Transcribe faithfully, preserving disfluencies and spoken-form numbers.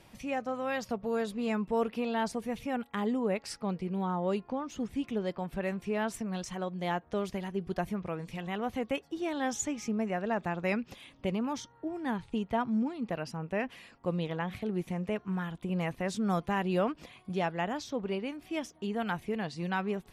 Decía todo esto, pues bien, porque la asociación Aluex continúa hoy con su ciclo de conferencias en el Salón de Actos de la Diputación Provincial de Albacete y a las seis y media de la tarde tenemos una cita muy interesante con Miguel Ángel Vicente Martínez, es notario y hablará sobre herencias y donaciones y una vez